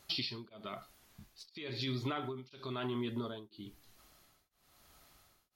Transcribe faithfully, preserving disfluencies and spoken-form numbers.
ci się gada, stwierdził z nagłym przekonaniem jednoręki.